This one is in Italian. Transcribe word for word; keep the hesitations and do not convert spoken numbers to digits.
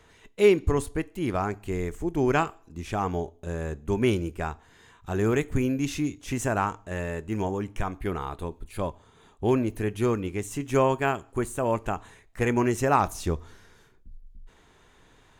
E in prospettiva anche futura, diciamo eh, domenica alle ore quindici, ci sarà eh, di nuovo il campionato, cioè ogni tre giorni che si gioca, questa volta Cremonese-Lazio.